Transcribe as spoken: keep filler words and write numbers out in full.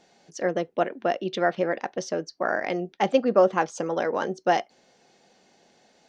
or like what what each of our favorite episodes were. And I think we both have similar ones, but